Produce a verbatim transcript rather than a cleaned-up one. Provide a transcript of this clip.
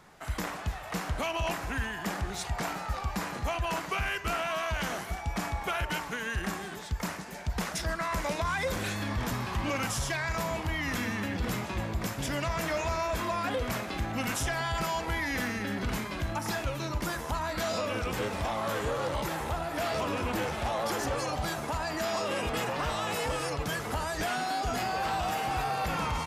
Come on, please. Come on, baby. Baby, please. Turn on the light. Let it shine on me. Turn on your love light. Let it shine on me. I said a little bit higher. A little bit higher. A little bit higher. Just a little bit higher. A little bit higher.